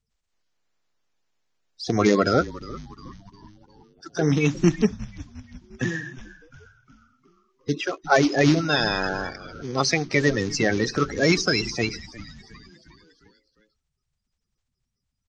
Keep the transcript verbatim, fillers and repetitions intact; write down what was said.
Se murió, ¿verdad? Tú también. De hecho, hay, hay una... No sé en qué demencial es, creo que... Ahí está dieciséis.